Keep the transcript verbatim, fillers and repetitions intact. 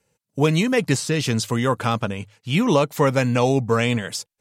When you make decisions for your company, you look for the no-brainers.